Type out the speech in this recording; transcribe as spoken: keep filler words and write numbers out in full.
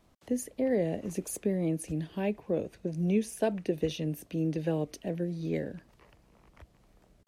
This area is experiencing high growth with new subdivisions being developed every year.